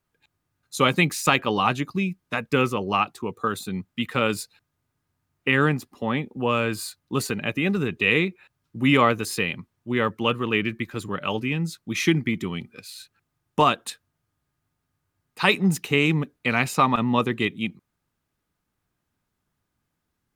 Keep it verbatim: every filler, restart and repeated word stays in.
So I think psychologically that does a lot to a person, because Aaron's point was, listen, at the end of the day, we are the same. We are blood related because we're Eldians. We shouldn't be doing this. But Titans came and I saw my mother get eaten.